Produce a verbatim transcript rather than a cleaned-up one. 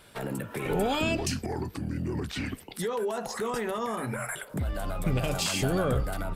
What? Yo, what's going on? Not sure.